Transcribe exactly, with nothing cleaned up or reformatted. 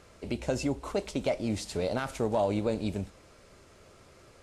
because you'll quickly get used to it, and after a while you won't even